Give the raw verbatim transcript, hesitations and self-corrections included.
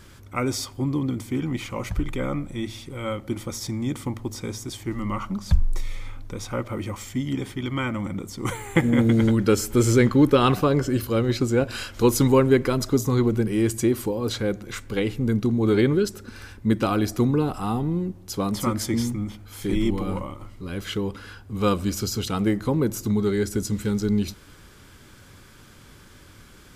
Alles rund um den Film. Ich schauspiele gern. Ich äh, bin fasziniert vom Prozess des Filmemachens. Deshalb habe ich auch viele, viele Meinungen dazu. Uh, das, das ist ein guter Anfang. Ich freue mich schon sehr. Trotzdem wollen wir ganz kurz noch über den E S C-Vorausscheid sprechen, den du moderieren wirst, mit der Alice Dummler am zwanzigsten Februar. Live-Show. Wie ist das zustande gekommen? Jetzt, du moderierst jetzt im Fernsehen nicht